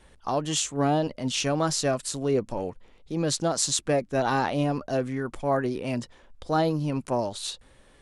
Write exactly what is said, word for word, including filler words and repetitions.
I'll just run and show myself to Leopold. He must not suspect that I am of your party and playing him false.